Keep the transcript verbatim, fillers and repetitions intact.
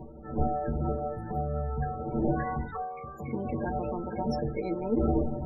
Ini kita potong-potong seperti ini.